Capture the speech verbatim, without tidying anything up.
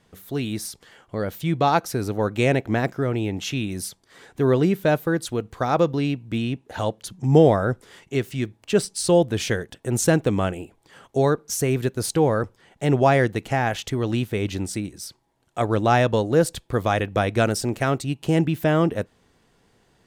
fleece, or a few boxes of organic macaroni and cheese, the relief efforts would probably be helped more if you just sold the shirt and sent the money, or saved at the store and wired the cash to relief agencies. A reliable list provided by Gunnison County can be found at